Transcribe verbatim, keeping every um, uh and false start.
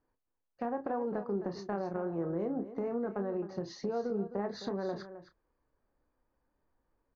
Cada pregunta contestada erròniament té una penalització d'un terç sobre les